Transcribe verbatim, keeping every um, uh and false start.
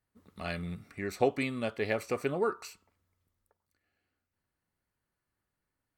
I'm here's hoping that they have stuff in the works.